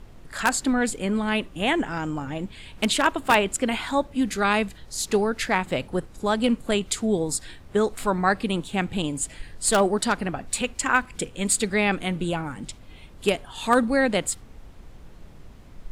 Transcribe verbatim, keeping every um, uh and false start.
customers inline and online. And Shopify, it's going to help you drive store traffic with plug-and-play tools built for marketing campaigns. So we're talking about TikTok to Instagram and beyond. Get hardware that's